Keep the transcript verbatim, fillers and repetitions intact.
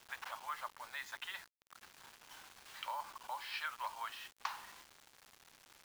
Tem arroz japonês aqui. Ó, ó o cheiro do arroz.